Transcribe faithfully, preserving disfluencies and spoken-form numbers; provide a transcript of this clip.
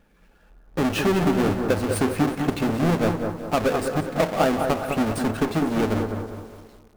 Entschuldige, dass ich so viel kritisiere, aber es gibt auch einfach viel zu kritisieren.